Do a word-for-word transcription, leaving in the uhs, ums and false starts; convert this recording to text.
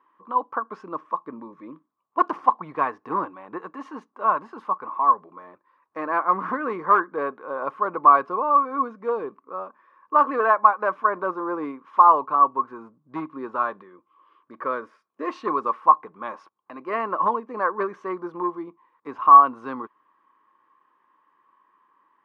with no purpose in the fucking movie. What the fuck were you guys doing, man? This is uh, this is fucking horrible, man. And I, I'm really hurt that uh, a friend of mine said, "Oh, it was good." Uh, luckily, that my, that friend doesn't really follow comic books as deeply as I do, because this shit was a fucking mess. And again, the only thing that really saved this movie is Hans Zimmer.